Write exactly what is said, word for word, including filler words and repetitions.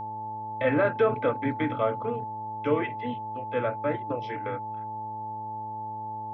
Elle adopte un bébé dragon, Doidy, dont elle a failli manger l'œuf.